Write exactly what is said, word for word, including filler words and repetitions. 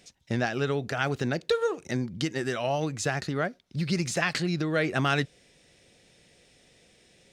and that little guy with the knife and getting it all exactly right. You get exactly the right amount of